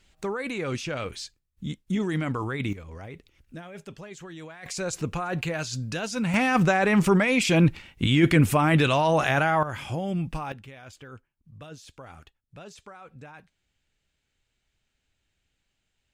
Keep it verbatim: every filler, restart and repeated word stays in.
The radio shows. Y- you remember radio, right? Now, if the place where you access the podcast doesn't have that information, you can find it all at our home podcaster, Buzzsprout. Buzzsprout dot com.